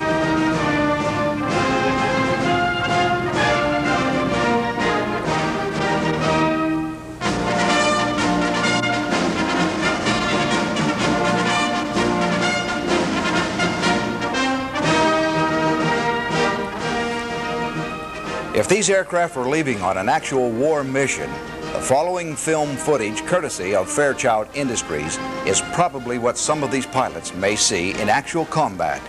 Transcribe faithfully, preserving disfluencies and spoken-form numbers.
If these aircraft were leaving on an actual war mission, the following film footage, courtesy of Fairchild Industries, is probably what some of these pilots may see in actual combat.